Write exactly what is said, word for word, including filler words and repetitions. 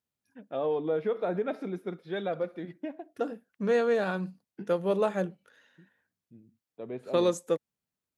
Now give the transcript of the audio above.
آه والله شُفت أهي دي نفس الاستراتيجية اللي هبَتّ بيها. طيب مِيَّة، مِيَّة يا عم، طب والله حلو. إمم، طب اسأل أنت. خلاص طب